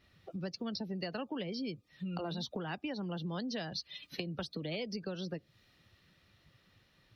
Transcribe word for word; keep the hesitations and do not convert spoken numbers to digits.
vaig començar fent teatre al col·legi, mm. a les escolàpies, amb les monges, fent pastorets i coses de...